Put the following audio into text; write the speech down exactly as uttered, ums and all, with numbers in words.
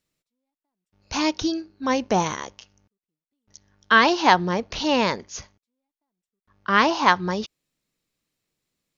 Packing my bag. I have my pants. I have my